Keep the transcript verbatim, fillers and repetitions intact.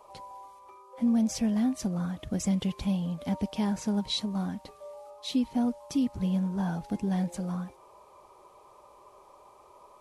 And when Sir Launcelot was entertained at the castle of Shalott, she fell deeply in love with Launcelot.